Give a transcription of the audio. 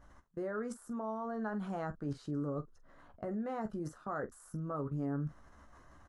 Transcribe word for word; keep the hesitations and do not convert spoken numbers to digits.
Very small and unhappy she looked, and Matthew's heart smote him.